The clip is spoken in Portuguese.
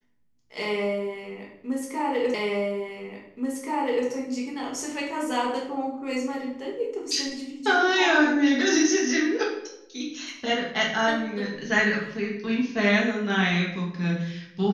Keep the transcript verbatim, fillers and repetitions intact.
É, mas, cara, eu, é, mas, cara, eu tô indignada. Você foi casada com o ex-marido da Anitta, vocês dividiram o Ai, quarto. amiga, a gente adivinhou aqui. Sério, é- ai, amiga, sério, foi o inferno na época.